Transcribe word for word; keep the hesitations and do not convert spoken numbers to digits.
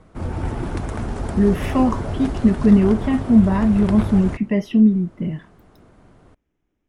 Le fort Pic ne connaît aucun combat durant son occupation militaire.